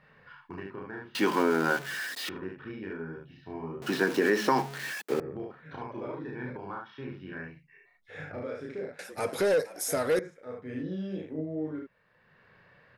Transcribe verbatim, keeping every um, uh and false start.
On est quand même sur, euh, sur des prix euh, qui sont euh, plus intéressants. Euh, bon, trente euros, c'est même bon marché, je dirais. Ah bah c'est clair. Après, ça reste un pays où le